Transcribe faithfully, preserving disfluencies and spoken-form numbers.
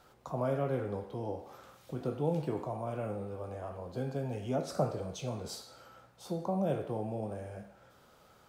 構えられるのと、こういった鈍器を構えられるのではね、あの全然ね威圧感っていうのが違うんです。そう考えるともうね